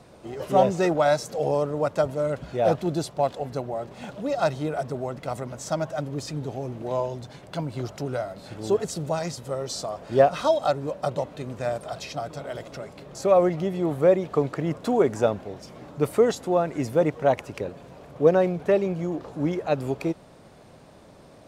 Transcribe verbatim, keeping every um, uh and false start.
from yes. the West or whatever yeah. uh, to this part of the world. We are here at the World Government Summit and we're seeing the whole world come here to learn. True. So it's vice versa. Yeah. How are you adopting that at Schneider Electric? So I will give you very concrete two examples. The first one is very practical. When I'm telling you we advocate